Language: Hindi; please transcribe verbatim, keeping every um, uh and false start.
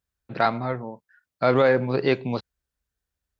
ब्राह्मण हूँ और वह एक